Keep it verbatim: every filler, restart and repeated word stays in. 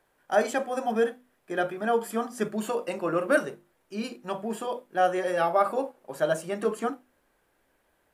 Ahí ya podemos ver que la primera opción se puso en color verde y no puso la de abajo, o sea la siguiente opción,